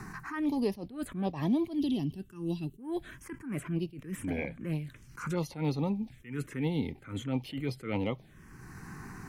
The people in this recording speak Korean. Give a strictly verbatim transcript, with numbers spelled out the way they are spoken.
한국에서도 정말 많은 분들이 안타까워하고 슬픔에 잠기기도 했어요. 네. 네. 카자흐스탄에서는 데니스 텐이 단순한 피겨스타가 아니라